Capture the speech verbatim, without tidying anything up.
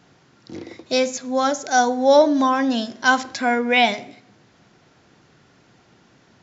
It was a warm morning after rain.